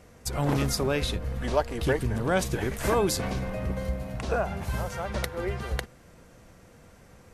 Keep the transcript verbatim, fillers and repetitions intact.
its own insulation, Be lucky you keeping break the rest of it frozen. Ugh, no, it's not going to go easily.